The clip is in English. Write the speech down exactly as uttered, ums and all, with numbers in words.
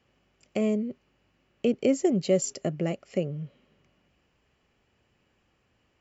And it isn't just a black thing.